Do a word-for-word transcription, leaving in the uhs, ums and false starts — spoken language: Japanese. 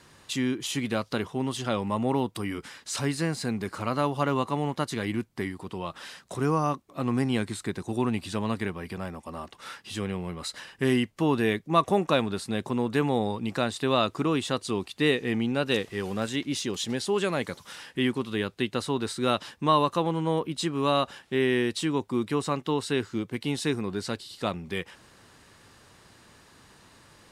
主義であったり法の支配を守ろうという最前線で体を張る若者たちがいるっていうことは、これはあの目に焼き付けて心に刻まなければいけないのかなと非常に思います。えー、一方で、まあ、今回もですねこのデモに関しては黒いシャツを着て、えー、みんなで、えー、同じ意思を示そうじゃないかということでやっていたそうですが、まあ、若者の一部は、えー、中国共産党政府北京政府の出先機関で